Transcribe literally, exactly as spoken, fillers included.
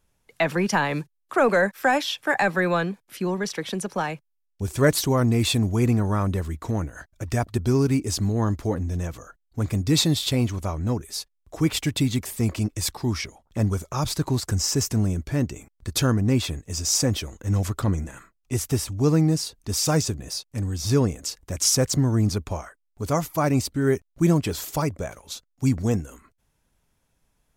every time. Kroger, fresh for everyone. Fuel restrictions apply. With threats to our nation waiting around every corner, adaptability is more important than ever. When conditions change without notice, quick strategic thinking is crucial. And with obstacles consistently impending, determination is essential in overcoming them. It's this willingness, decisiveness, and resilience that sets Marines apart. With our fighting spirit, we don't just fight battles, we win them.